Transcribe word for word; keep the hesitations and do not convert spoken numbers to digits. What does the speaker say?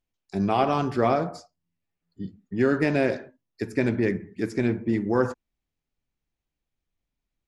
and not on drugs, you're gonna, it's gonna be a, it's gonna be worth